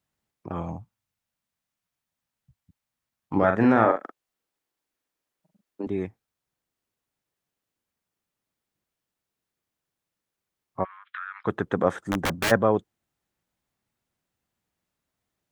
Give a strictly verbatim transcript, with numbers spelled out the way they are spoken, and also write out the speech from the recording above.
آه. وبعدين ليه؟ آه، تمام، كنت بتبقى في الدبابة و